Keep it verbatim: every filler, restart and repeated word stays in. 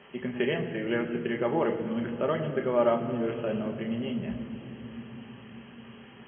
И конференцией являются переговоры по многосторонним договорам универсального применения.